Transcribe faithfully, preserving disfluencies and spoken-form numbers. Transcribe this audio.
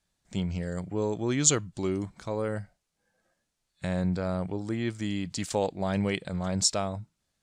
theme here. We'll, we'll use our blue color, and uh, we'll leave the default line weight and line style.